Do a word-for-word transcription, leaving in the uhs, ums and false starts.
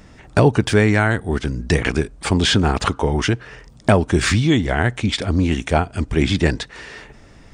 Elke twee jaar wordt een derde van de Senaat gekozen. Elke vier jaar kiest Amerika een president.